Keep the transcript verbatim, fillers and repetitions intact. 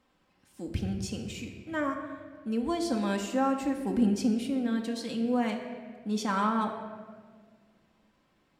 抚平情绪。那你为什么需要去抚平情绪呢？就是因为你想要